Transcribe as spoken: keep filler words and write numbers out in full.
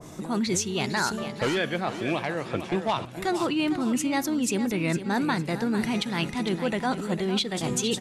况是其言呢。小月别看红了，还是很听话的。看过岳云鹏参加综艺节目的人，满满的都能看出来他对郭德纲和德云社的感激。